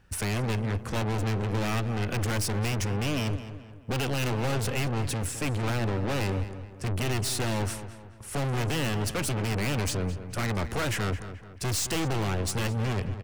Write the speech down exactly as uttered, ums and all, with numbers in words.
failed, and the club wasn't able to go out and address a major need, but Atlanta was able to figure out a way to get itself from within, especially with Ian Anderson, talking about pressure, to stabilize that unit.